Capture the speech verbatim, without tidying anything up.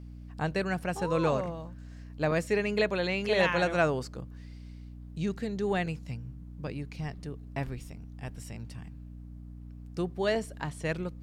Antes era una frase oh. dolor. La voy a decir en inglés, por la ley en inglés, claro. y después la traduzco. You can do anything, but you can't do everything at the same time. Tú puedes hacerlo